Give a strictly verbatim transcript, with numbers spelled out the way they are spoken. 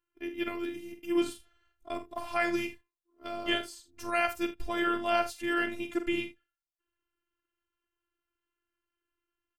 You know, he, he was a, a highly uh, yes drafted player last year, and he could be